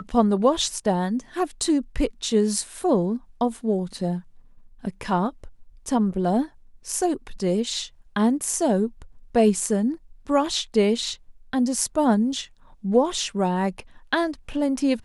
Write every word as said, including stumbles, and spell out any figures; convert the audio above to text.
Upon the washstand have two pitchers full of water, a cup, tumbler, soap dish and soap, basin, brush dish and a sponge, wash rag and plenty of